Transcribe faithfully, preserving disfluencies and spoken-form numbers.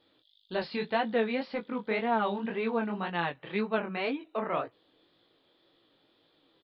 La ciutat devia ser propera a un riu anomenat Riu Vermell o Roig.